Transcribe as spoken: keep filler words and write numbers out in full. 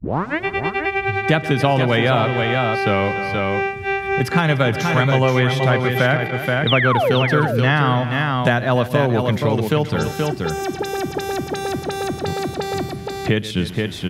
Depth is all the way up, so so it's kind of a tremolo-ish type effect. If I go to filter, now now that L F O will control the filter. Pitch is pitch.